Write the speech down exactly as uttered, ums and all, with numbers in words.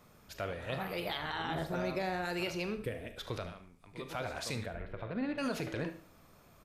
Està bé, eh? Perquè ja és una mica, diguéssim... Què? Escolta, em fa gràcia encara aquesta falca. Mira, mira l'efecte, mira.